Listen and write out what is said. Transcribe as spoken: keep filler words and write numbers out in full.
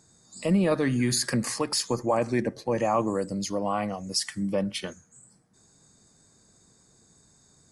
Any other use conflicts with widely deployed algorithms relying on this convention.